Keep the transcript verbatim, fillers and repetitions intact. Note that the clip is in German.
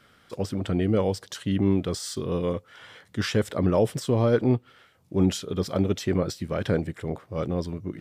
aus dem Unternehmen herausgetrieben, das äh, Geschäft am Laufen zu halten. Und das andere Thema ist die Weiterentwicklung. Also